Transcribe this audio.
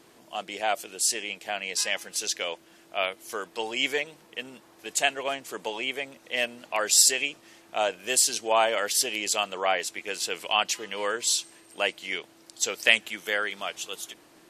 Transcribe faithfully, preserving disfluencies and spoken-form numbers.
on behalf of the city and county of San Francisco uh, for believing in the Tenderloin, for believing in our city. Uh, this is why our city is on the rise, because of entrepreneurs like you. So thank you very much. Let's do